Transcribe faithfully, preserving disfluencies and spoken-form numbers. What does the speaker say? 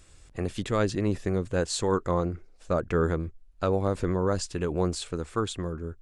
And if he tries anything of that sort on, thought Durham, I will have him arrested at once for the first murder,